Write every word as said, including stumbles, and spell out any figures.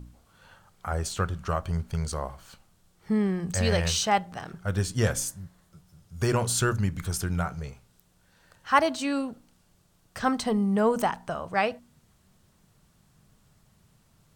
I started dropping things off. Hmm. So and you like shed them. I just, yes. They don't serve me because they're not me. How did you come to know that though, right?